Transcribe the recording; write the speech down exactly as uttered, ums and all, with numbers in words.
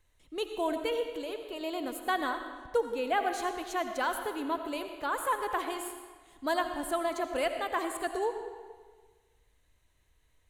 मी कोणतेही क्लेम केलेले नसताना तू गेल्या वर्षापेक्षा जास्त विमा क्लेम का सांगत आहेस? मला फसवण्याच्या प्रयत्नात आहेस का तू?